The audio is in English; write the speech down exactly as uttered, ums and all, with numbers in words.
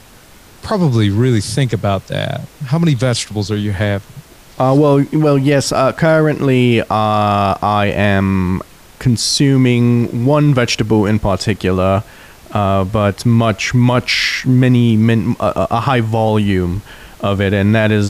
probably really think about that. How many vegetables are you having? Uh, well, well, yes. Uh, currently, uh, I am consuming one vegetable in particular, uh, but much, much, many, many, uh, a high volume of it, and that is